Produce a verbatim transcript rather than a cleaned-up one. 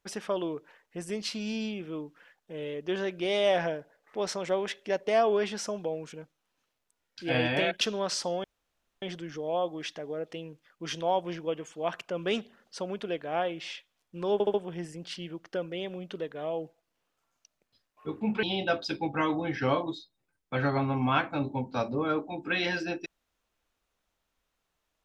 você falou, Resident Evil, é, Deus da Guerra, pô, são jogos que até hoje são bons, né? E aí é. tem continuações dos jogos, agora tem os novos de God of War, que também são muito legais, novo Resident Evil, que também é muito legal. Eu comprei, dá pra você comprar alguns jogos pra jogar na máquina, no computador, eu comprei Resident